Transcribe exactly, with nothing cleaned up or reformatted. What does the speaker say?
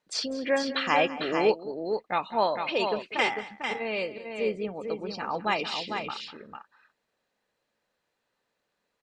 清蒸排骨，然后配个饭，因为最近我都不想要外食嘛。